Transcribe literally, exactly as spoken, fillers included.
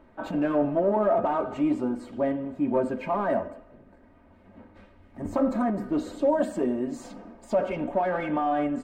to know more about Jesus when he was a child. And sometimes the sources such inquiring minds